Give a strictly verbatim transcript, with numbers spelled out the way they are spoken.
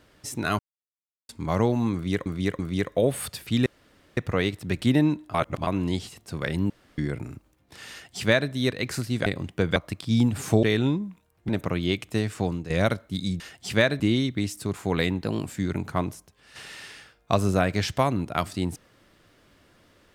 wissen auch, warum wir, wir, wir oft viele Projekte beginnen, aber man nicht zu Ende führen. Ich werde dir exklusive und bewährte Strategien vorstellen, meine Projekte von der die ich werde die bis zur Vollendung führen kannst. Also sei gespannt auf die